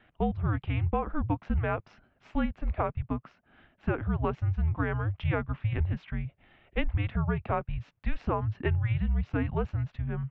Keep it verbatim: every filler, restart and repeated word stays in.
Old Hurricane bought her books and maps, slates and copybooks, set her lessons in grammar, geography, and history, and made her write copies, do sums, and read and recite lessons to him.